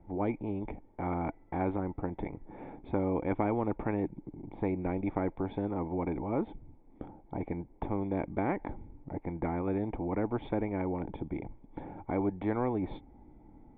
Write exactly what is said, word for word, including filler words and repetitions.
white ink uh, as I'm printing. So if I want to print it, say ninety-five percent of what it was, I can tone that back. I can dial it into whatever setting I want it to be. I would generally